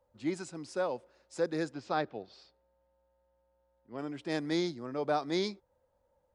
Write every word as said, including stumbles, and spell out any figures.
Jesus himself said to his disciples, you want to understand me? You want to know about me?